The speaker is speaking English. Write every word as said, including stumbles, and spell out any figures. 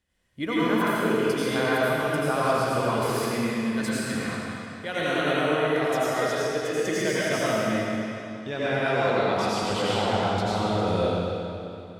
You don't have to wait until you have hundreds of thousands of dollars sitting in an investment account. Yeah, no, no, no, no, no, it's, it's, it's, it's exciting stuff on me. Yeah, man, I like lots of special